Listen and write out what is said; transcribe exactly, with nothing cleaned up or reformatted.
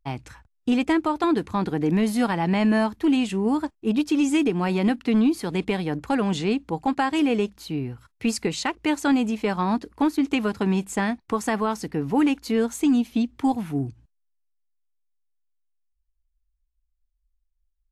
être. Il est important de prendre des mesures à la même heure tous les jours et d'utiliser des moyennes obtenues sur des périodes prolongées pour comparer les lectures. Puisque chaque personne est différente, consultez votre médecin pour savoir ce que vos lectures signifient pour vous.